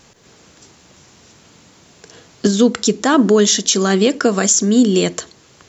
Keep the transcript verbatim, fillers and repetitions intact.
зуб кита больше человека восьми лет